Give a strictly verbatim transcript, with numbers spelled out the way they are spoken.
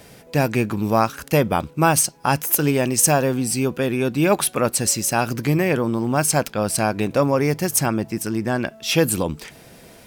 დაგეგმვა ხდება. მას ათი წლიანი სარევიზიო პერიოდი აქვს პროცესის აღდგენა ეროვნულმა სატყეო სააგენტომ ორი ათას ცხრამეტი წლიდან შეძლო.